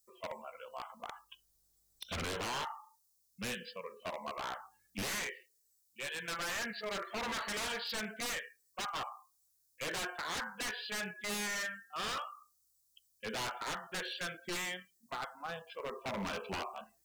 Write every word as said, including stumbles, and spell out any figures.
الحرمة الرضاعة بعد. الرضاع ما ينشر الحرمة بعد. ليش؟ لأن إنما ينشر الحرمة خلال السنتين فقط. إذا تعدى السنتين ها؟ إذا تعدى السنتين بعد ما ينشر الحرمة إطلاقا.